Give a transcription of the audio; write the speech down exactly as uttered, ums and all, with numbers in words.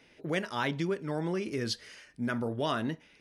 When I do it normally is, number one,